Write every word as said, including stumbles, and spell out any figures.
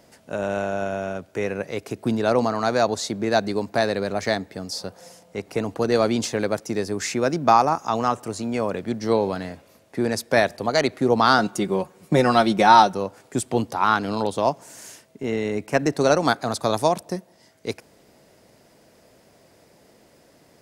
eh, per, e che quindi la Roma non aveva possibilità di competere per la Champions e che non poteva vincere le partite se usciva Dybala, a un altro signore più giovane, più inesperto, magari più romantico, meno navigato, più spontaneo, non lo so, eh, che ha detto che la Roma è una squadra forte,